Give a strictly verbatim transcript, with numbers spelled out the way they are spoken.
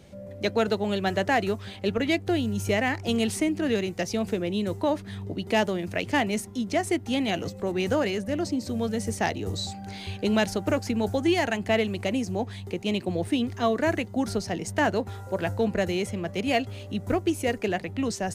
De acuerdo con el mandatario, el proyecto iniciará en el Centro de Orientación Femenino C O F, ubicado en Fraijanes, y ya se tiene a los proveedores de los insumos necesarios. En marzo próximo podría arrancar el mecanismo que tiene como fin ahorrar recursos al Estado por la compra de ese material y propiciar que las reclusas